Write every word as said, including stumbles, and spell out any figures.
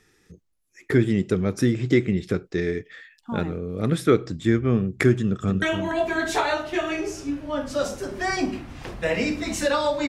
巨人にいた松井秀喜にしたって、あはい。の、あの人だって十分巨人の監督、real world, there are child killings. He wants us to think that he thinks that, oh, we